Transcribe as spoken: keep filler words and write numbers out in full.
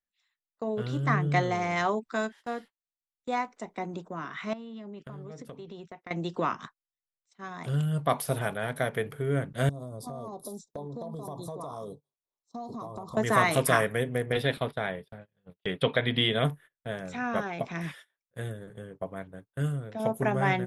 goal ที่ต่างกันแล้อาวก็ก็แยกจากกันดีกว่าให้ยังมีความรู้สึกก็ก็จบดีๆจากกันดีกว่าใช่เออปรับสถานะกลายเป็นเพื่อนอาใช่ใช่เป็นเป็นเพื่อนต้องต้องมีความเข้าใจกันดีกว่าใช่ถูกค่ะต้องเข้าใจต้องมีความเข้าใจค่ะไม่ไม่ไม่ใช่เข้าใจใช่โอเคจบกันดีๆเนาะอาใช่แบบปค่ะเออๆประมาณนั้นเออก็ขอบคุณประมาณมากนะ